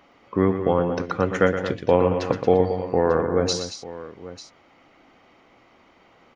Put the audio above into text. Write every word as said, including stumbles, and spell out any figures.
Group won the contract to Ballon Tabor for West.